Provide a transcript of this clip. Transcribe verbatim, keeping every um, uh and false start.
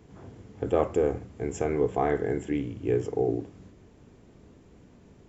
Her daughter and son were five and three years old.